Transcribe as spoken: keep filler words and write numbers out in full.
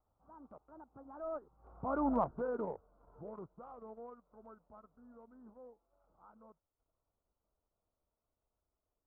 Gana Peñarol por uno a cero. Forzado gol como el partido mismo. Anotó.